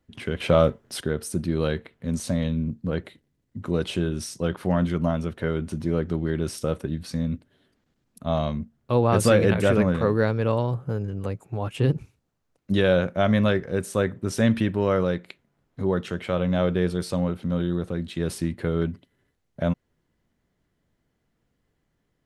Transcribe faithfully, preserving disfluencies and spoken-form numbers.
trick shot scripts to do like insane like glitches, like four hundred lines of code to do like the weirdest stuff that you've seen. Um, Oh wow, it's so you like can it actually like definitely, program it all and then like watch it. yeah. I mean, like it's like the same people are like who are trick shotting nowadays are somewhat familiar with like G S C code and